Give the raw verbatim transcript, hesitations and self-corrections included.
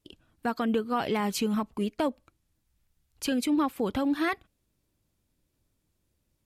và còn được gọi là trường học quý tộc. Trường Trung học phổ thông H